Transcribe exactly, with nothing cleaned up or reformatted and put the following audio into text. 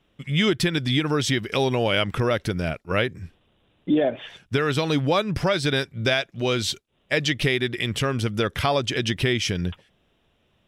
you attended the University of Illinois. I'm correct in that, right? Yes. There is only one president that was educated in terms of their college education,